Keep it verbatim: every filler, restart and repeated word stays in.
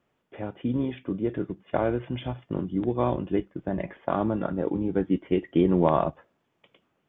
Pertini studierte Sozialwissenschaften und Jura und legte sein Examen an der Universität Genua ab.